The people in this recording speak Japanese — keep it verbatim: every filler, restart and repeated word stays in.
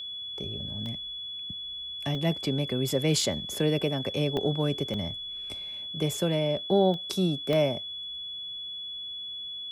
っていうのをね、I'd like to make a reservation、 それだけなんか英語覚えててね。でそれを聞いて